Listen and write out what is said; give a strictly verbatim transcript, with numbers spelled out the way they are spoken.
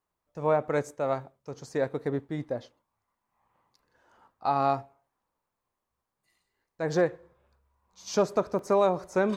tvoja predstava, to, čo si ako keby pýtaš. A takže čo z tohto celého chcem?